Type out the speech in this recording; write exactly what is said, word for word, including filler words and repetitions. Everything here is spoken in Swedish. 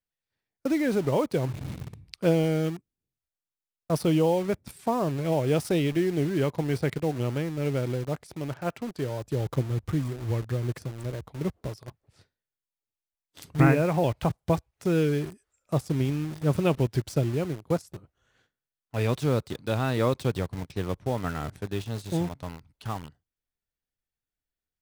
Jag tycker det ser bra ut, ja. Uh, alltså jag vet fan, ja jag säger det ju nu, jag kommer ju säkert ångra mig när det väl är dags, men här tror inte jag att jag kommer pre-ordra liksom när det kommer upp alltså. V R har tappat uh, alltså min, jag funderar på att typ sälja min Quest nu. Ja, jag tror att det här, jag tror att jag kommer kliva på med den här, för det känns ju mm. som att de kan.